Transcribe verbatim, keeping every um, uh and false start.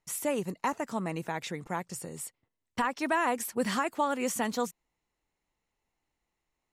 safe and ethical manufacturing practices. Pack your bags with high-quality essentials